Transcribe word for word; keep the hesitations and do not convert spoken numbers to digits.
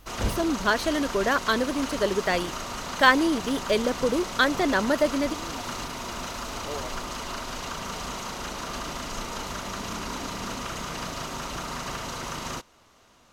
కోసం భాషలను కూడా అనువదించగలుగుతాయి, కానీ ఇది ఎల్లప్పుడూ అంత నమ్మదగినది